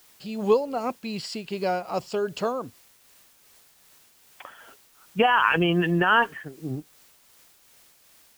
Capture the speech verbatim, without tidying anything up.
he will not be seeking a, a third term. Yeah, I mean, not